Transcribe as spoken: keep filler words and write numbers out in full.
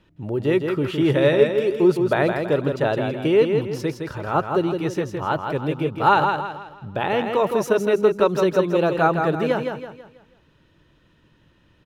मुझे खुशी है कि उस बैंक कर्मचारी के मुझसे खराब तरीके से बात करने के बाद बैंक ऑफ़िसर ने तो कम से कम मेरा काम कर दिया।